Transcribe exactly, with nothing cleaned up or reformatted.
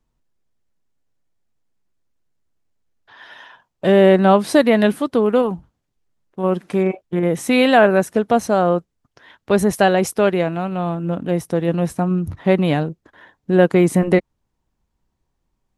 Eh, no, sería en el futuro, porque eh, sí, la verdad es que el pasado, pues está la historia, ¿no? No, no, la historia no es tan genial. Lo que dicen de